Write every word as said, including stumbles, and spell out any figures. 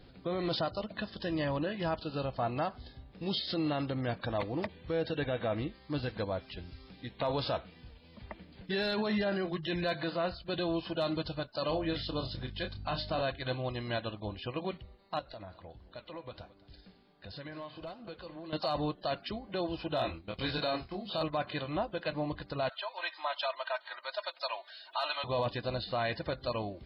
በመመሳጠር ከፍተኛ የሆነ የሀብት ዘረፋና ሙስና እንደሚያከናውኑ በተደጋጋሚ መዘገባችን ይታወሳል። የወያኔው ጉጅሌ አገዛዝ በደቡብ ሱዳን በተፈጠረው የእርስ በርስ ግጭት አስታራቂ ለመሆን የሚያደርገውን ሽርጉድ አጠናክሮ ቀጥሎበታል። ከሰሜኗ ሱዳን በቅርቡ ነፃ በወጣችው ደቡብ ሱዳን በፕሬዝዳንቱ ሳልቫኪርና በቀድሞ ምክትላቸው ሪክ ማቻር መካከል በተፈጠረው አለመግባባት የተነሳ የተፈጠረው